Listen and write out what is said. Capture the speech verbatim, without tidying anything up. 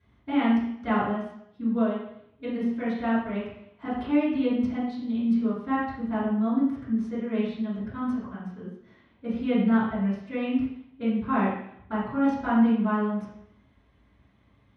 And, doubtless, he would, in this first outbreak, have carried the intention into effect without a moment's consideration of the consequences, if he had not been restrained, in part, by corresponding violence